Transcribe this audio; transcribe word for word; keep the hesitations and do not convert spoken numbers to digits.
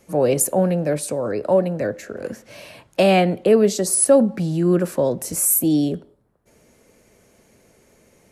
voice, owning their story, owning their truth. And it was just so beautiful to see